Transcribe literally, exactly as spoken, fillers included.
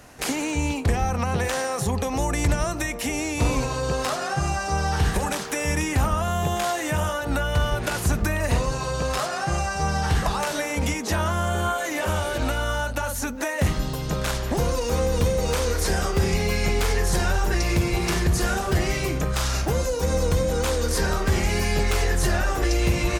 प्यार ना लिया सूट मोड़ी ना देखी हुण तेरी हाँ या ना दस दे पालेंगी जा या ना दस दे